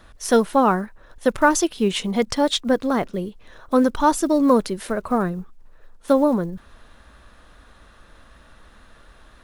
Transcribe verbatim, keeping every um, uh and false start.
So far, the prosecution had touched but lightly on the possible motive for a crime: the woman.